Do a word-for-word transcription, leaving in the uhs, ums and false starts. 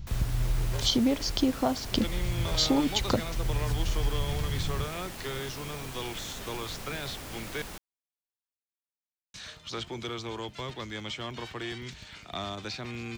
Sibirskие хаски. Случка. Les tres punteres d'Europa, quan diem això ens referim a deixant